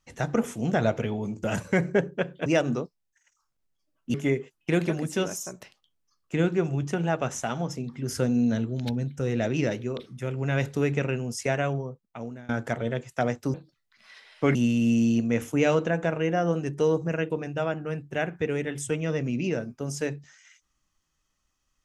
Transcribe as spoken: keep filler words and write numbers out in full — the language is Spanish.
Está profunda la pregunta. Estudiando. Y que creo que creo que sí, muchos, bastante. creo que muchos la pasamos incluso en algún momento de la vida. Yo, yo alguna vez tuve que renunciar a, u- a una carrera que estaba estudiando y me fui a otra carrera donde todos me recomendaban no entrar, pero era el sueño de mi vida. Entonces,